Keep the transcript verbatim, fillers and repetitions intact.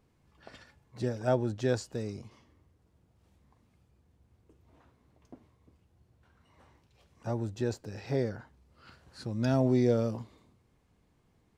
Yeah, that was just a that was just a hair. So now we uh